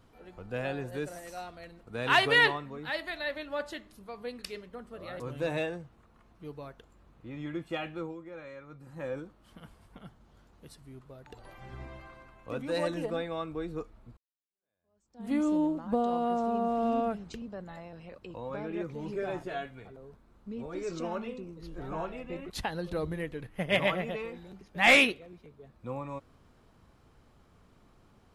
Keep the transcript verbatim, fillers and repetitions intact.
What the hell is this? What the hell is I going will, on, boy? I will, I will watch it. Wing Gaming, don't worry. What, what the hell? You bot. ये YouTube chat पे हो क्या रहा है यार? What the hell? It's Viewbot. What the hell is going on, boys? Viewbot. Oh my God, ये हो क्या रहा है chat में? Oh ये Ronnie, Ronnie ने channel terminated. Ronnie ने नहीं. No no.